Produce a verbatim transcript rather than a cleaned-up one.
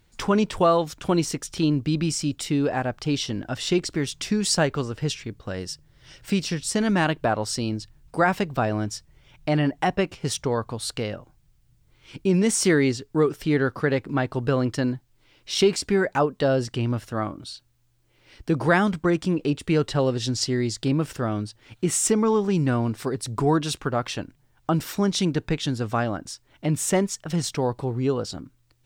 twenty twelve twenty sixteen B B C Two adaptation of Shakespeare's two cycles of history plays featured cinematic battle scenes, graphic violence, and an epic historical scale. In this series, wrote theater critic Michael Billington, Shakespeare outdoes Game of Thrones. The groundbreaking H B O television series Game of Thrones is similarly known for its gorgeous production, unflinching depictions of violence, and sense of historical realism.